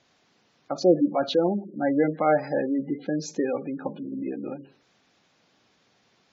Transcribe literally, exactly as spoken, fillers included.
After her departure, my grandpa had a different state of being completely alone.